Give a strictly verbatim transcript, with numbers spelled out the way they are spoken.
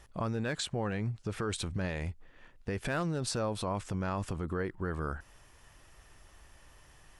On the next morning, the first of May, they found themselves off the mouth of a great river.